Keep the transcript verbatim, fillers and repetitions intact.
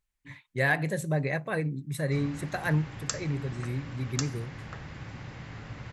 Ya kita sebagai apa bisa diciptaan ciptain gitu di, di game itu.